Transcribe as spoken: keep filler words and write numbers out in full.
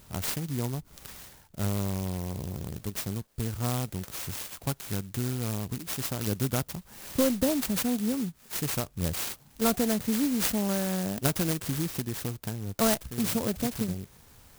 à Saint-Guillaume. Euh, donc c'est un opéra, donc je, je crois qu'il y a deux, euh, oui c'est ça, il y a deux dates. Paul Bench à Saint-Guillaume. C'est ça, yes. L'antenne inclusive, ils sont... Euh... L'antenne inclusive, c'est des choses quand même... Ouais, ils sont au taquet.